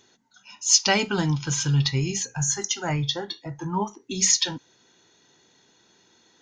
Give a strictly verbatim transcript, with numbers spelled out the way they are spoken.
Stabling facilities are situated at the north-eastern